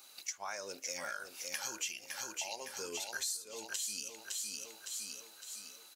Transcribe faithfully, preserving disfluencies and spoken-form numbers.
Trial and error, coaching, coaching, all of those are so key, key, key, key.